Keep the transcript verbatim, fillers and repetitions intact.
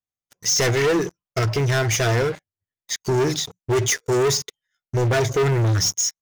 Several Buckinghamshire schools which host mobile phone masts.